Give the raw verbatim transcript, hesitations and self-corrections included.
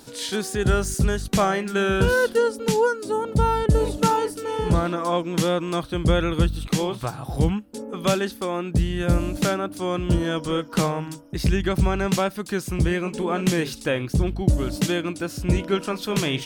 Ist dir das nicht peinlich? Das ist ein Hurensohn, weil ich weiß nicht. Meine Augen werden nach dem Battle richtig groß. Warum? Weil ich von dir ein Fanart von mir bekomme. Ich lieg auf meinem Beifekissen, während du an mich denkst und googelst, währenddessen Eagle Transformation.